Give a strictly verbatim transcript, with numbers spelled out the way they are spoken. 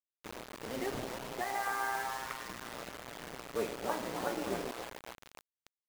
What do you do? Ta-da! Wait, what? What do you do?